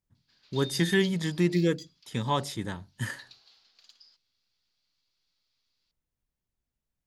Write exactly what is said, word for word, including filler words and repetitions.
我其实一直对这个挺好奇的。